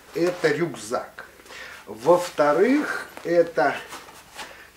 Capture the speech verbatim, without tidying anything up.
это рюкзак. Во-вторых, это